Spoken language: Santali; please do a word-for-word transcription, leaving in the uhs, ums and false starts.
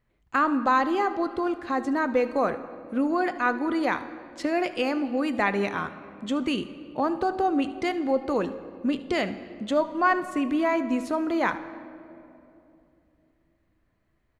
ᱟᱢ ᱵᱟᱨᱭᱟ ᱵᱳᱛᱳᱞ ᱠᱷᱟᱡᱱᱟ ᱵᱮᱜᱚᱨ ᱨᱩᱣᱟᱹᱲ ᱟᱹᱜᱩ ᱨᱮᱭᱟᱜ ᱪᱷᱟᱹᱲ ᱮᱢ ᱦᱩᱭ ᱫᱟᱲᱮᱭᱟᱜᱼᱟ ᱡᱩᱫᱤ ᱚᱱᱛᱚᱛᱚ ᱢᱤᱫᱴᱟᱝ ᱵᱳᱛᱳᱞ ᱢᱤᱫᱴᱟᱝ ᱡᱚᱜᱽᱢᱟᱱ ᱥᱤᱵᱤᱟᱭ ᱫᱤᱥᱚᱢ ᱨᱮᱭᱟᱜ